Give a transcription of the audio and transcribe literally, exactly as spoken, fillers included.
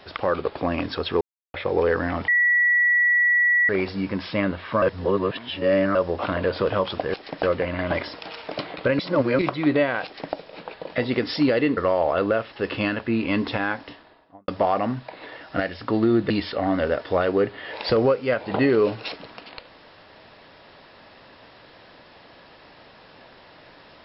is part of the plane, so it's really lush all the way around. Crazy, you can sand the front level kind of, so it helps with the aerodynamics. But I just know when you do that, as you can see, I didn't at all. I left the canopy intact on the bottom, and I just glued the piece on there, that plywood. So what you have to do